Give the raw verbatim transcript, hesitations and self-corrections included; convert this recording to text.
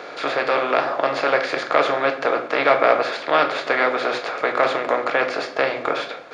otsuseid olla, on selleks siis kasum ettevõtte igapäevasest majandustegevusest või kasum konkreetsest tehingust.